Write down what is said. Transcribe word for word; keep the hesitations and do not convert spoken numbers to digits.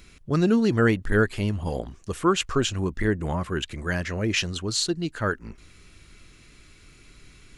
When the newly married pair came home, the first person who appeared to offer his congratulations was Sydney Carton.